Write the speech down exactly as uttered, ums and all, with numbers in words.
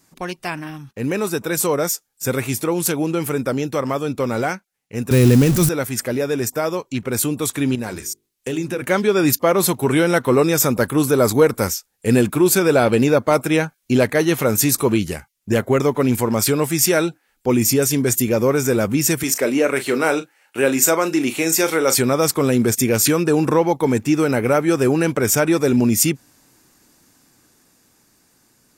En menos de tres horas, se registró un segundo enfrentamiento armado en Tonalá, entre elementos de la Fiscalía del Estado y presuntos criminales. El intercambio de disparos ocurrió en la colonia Santa Cruz de las Huertas, en el cruce de la Avenida Patria y la calle Francisco Villa. De acuerdo con información oficial, policías investigadores de la Vicefiscalía Regional realizaban diligencias relacionadas con la investigación de un robo cometido en agravio de un empresario del municipio.